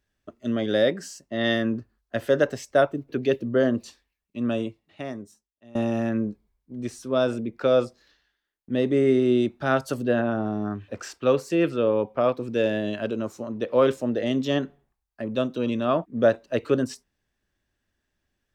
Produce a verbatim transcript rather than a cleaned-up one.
in my legs, and I felt that I started to get burnt in my hands. And this was because maybe parts of the explosives or part of the, I don't know, from the oil from the engine. I don't really know, but I couldn't